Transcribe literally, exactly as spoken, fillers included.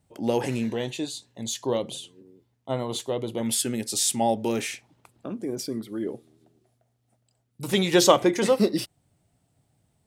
low-hanging branches and scrubs. I don't know what a scrub is, but I'm assuming it's a small bush. I don't think this thing's real. The thing you just saw pictures of?